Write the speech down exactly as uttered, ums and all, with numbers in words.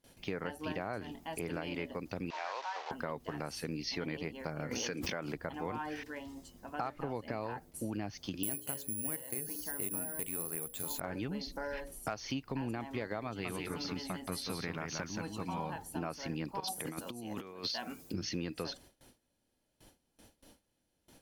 que respirar el aire contaminado provocado por las emisiones de esta central de carbón ha provocado unas quinientas muertes en un periodo de ocho años, así como una amplia gama de otros impactos sobre la salud, como nacimientos prematuros, nacimientos